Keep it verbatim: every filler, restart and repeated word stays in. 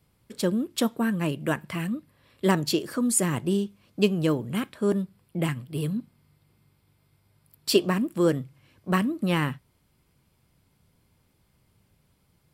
chống cho qua ngày đoạn tháng, làm chị không già đi nhưng nhầu nát hơn đàng điếm. Chị bán vườn, bán nhà,